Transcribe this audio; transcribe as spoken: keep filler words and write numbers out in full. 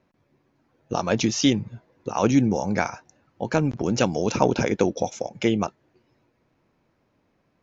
嗱咪住先，嗱我冤枉㗎，我根本就冇偷睇到國防機密